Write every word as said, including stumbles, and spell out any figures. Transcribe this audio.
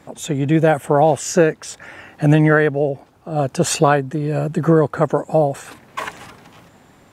So you do that for all six, and then you're able uh, to slide the, uh, the grill cover off.